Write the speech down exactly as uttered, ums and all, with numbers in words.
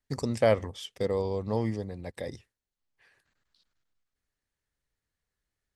encontrarlos, pero no viven en la calle.